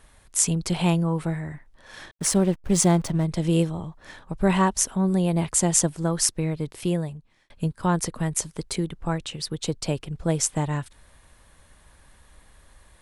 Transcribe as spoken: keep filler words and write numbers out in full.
It seemed to hang over her, a sort of presentiment of evil, or perhaps only an excess of low-spirited feeling in consequence of the two departures which had taken place that afternoon.